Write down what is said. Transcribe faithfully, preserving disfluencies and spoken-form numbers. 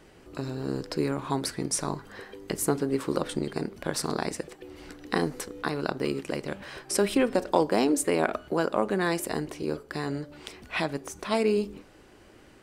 uh, to your home screen, so it's not a default option, you can personalize it. And I will update it later. So here you've got all games, they are well organized and you can have it tidy.